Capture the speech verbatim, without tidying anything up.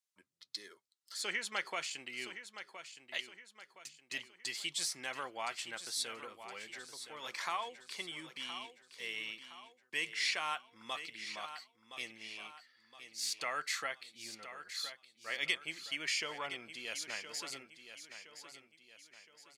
do. So here's my question to you. So here's my question to you. So here's my question to you. Did, did he just never watch an episode of Voyager before? Like, how can you be a big shot muckety muck in the Star Trek universe? Right? Again, he he was showrunning D S nine. This isn't D S nine. This isn't D S nine.